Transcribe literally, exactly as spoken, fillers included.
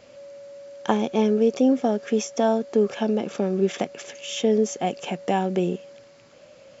I am waiting for Cristal to come back from Reflections at Keppel Bay